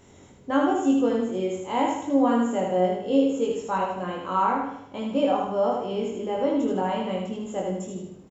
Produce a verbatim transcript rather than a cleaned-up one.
Number sequence is S two one seven eight six five nine R and date of birth is eleven July nineteen seventy.